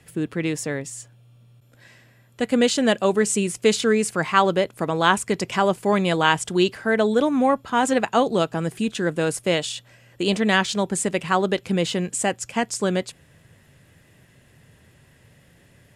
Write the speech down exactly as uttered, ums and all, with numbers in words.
food producers. The commission that oversees fisheries for halibut from Alaska to California last week heard a little more positive outlook on the future of those fish. The International Pacific Halibut Commission sets catch limits